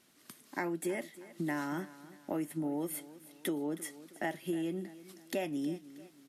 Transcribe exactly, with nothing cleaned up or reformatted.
Awdur, na, oedd modd, dod, yr hen, geni,